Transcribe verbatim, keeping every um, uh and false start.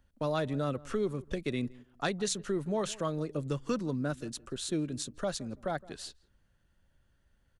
While I do not approve of picketing, I disapprove more strongly of the hoodlum methods pursued in suppressing the practice.